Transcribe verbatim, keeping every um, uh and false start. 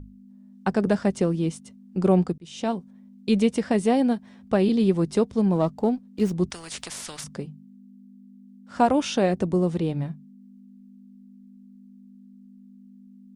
А когда хотел есть, громко пищал, и дети хозяина поили его теплым молоком из бутылочки с соской. Хорошее это было время.